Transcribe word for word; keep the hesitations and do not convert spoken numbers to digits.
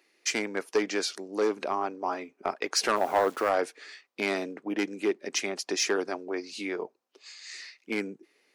shame if they just lived on my uh, external hard drive and we didn't get a chance to share them with you. And